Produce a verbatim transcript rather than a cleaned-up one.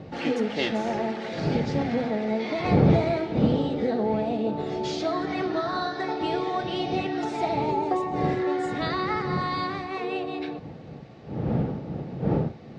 Pizza kids. Show them all the beauty they possess inside.